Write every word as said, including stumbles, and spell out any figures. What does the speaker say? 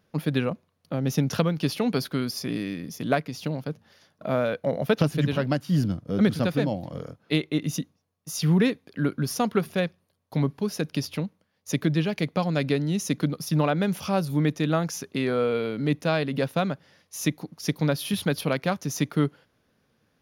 On le fait déjà. Euh, mais c'est une très bonne question parce que c'est, c'est la question en fait. Euh, en, en fait, ça, on c'est fait du déjà... pragmatisme, euh, non, mais tout, tout simplement. À fait. Euh... Et, et, et si, si vous voulez, le, le simple fait qu'on me pose cette question, c'est que déjà quelque part on a gagné. C'est que si dans la même phrase vous mettez Lynx et euh, Meta et les GAFAM, c'est, qu- c'est qu'on a su se mettre sur la carte et c'est que